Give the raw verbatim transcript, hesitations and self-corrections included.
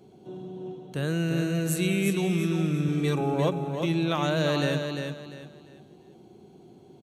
تنزيل من رب العالمين.